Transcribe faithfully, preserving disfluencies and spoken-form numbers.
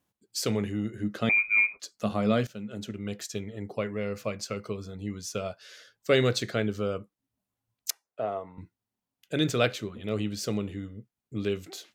someone who who kind of the high life and, and sort of mixed in, in quite rarefied circles. And he was uh, very much a kind of a um, an intellectual. You know, he was someone who lived